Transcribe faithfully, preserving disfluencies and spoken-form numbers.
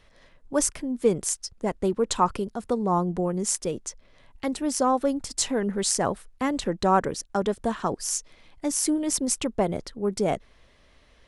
was convinced that they were talking of the Longbourn estate, and resolving to turn herself and her daughters out of the house as soon as Mister Bennet were dead.